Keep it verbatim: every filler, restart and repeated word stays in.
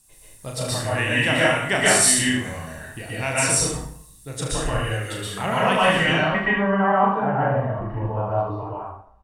That's a party you got to do. Yeah, yeah, that's a that's a party you got to do. I don't like happy people very often. I had happy people. That was a lot.